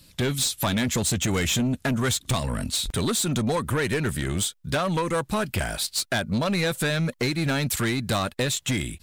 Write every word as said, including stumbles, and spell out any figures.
financial situation, and risk tolerance. To listen to more great interviews, download our podcasts at money f m eight nine three dot s g.